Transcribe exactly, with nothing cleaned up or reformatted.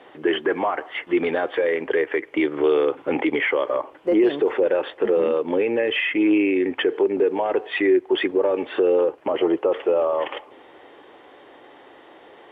Deci de marți dimineața intră efectiv în Timișoara. De este timp. O fereastră uh-huh. mâine și începând de marți, cu siguranță majoritatea